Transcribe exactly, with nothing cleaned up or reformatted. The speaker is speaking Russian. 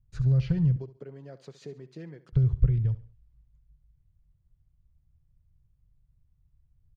Соглашения будут применяться всеми теми, кто их принял.